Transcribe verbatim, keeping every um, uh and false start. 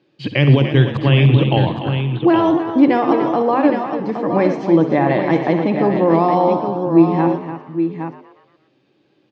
and what their claims are? Well, you know, a, a lot of different ways to look at it. I, I think overall we have we have